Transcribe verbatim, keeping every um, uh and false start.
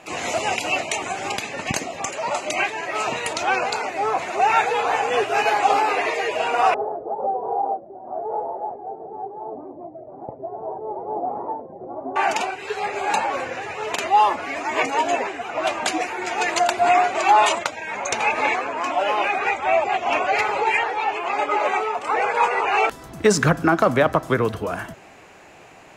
इस घटना का व्यापक विरोध हुआ है।